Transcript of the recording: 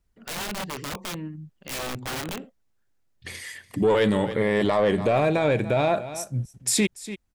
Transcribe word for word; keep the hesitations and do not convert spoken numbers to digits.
bandas de rock en, en Colombia? Bueno, eh, la verdad, la verdad, sí.